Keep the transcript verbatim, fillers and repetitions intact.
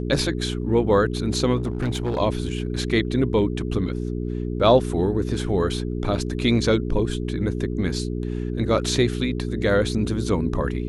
Essex, Robarts, and some of the principal officers escaped in a boat to Plymouth. Balfour, with his horse, passed the king's outpost in a thick mist, and got safely to the garrisons of his own party.